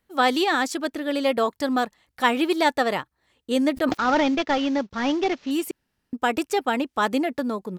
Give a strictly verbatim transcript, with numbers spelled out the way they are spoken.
വലിയ ആശുപത്രികളിലെ ഡോക്ടർമാർ കഴിവില്ലാത്തവരാ, എന്നിട്ടും അവർ എൻറെ കയ്യിന്ന് ഭയങ്കര ഫീസ് പഠിച്ച പണി പതിനെട്ടും നോക്കുന്നു.